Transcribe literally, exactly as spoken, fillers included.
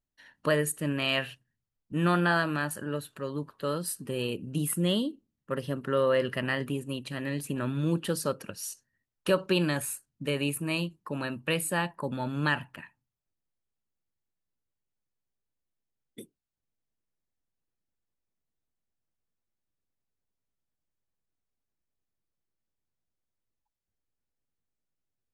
Puedes tener no nada más los productos de Disney, por ejemplo, el canal Disney Channel, sino muchos otros. ¿Qué opinas de Disney como empresa, como marca?